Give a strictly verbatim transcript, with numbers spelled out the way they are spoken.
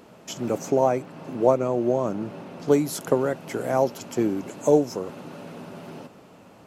To Flight one oh one, please correct your altitude. Over.